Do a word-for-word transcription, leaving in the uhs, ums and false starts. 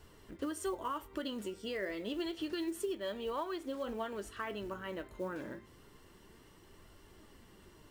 It was so off-putting to hear, and even if you couldn't see them, you always knew when one was hiding behind a corner.